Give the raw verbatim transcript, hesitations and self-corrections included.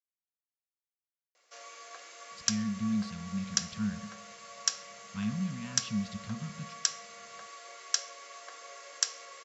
Scared doing so would make it return. My only reaction was to cover up the